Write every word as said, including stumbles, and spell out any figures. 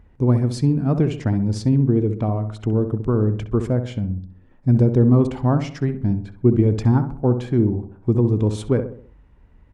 though I have seen others train the same breed of dogs to work a bird to perfection, and that their most harsh treatment would be a tap or two with a little swip.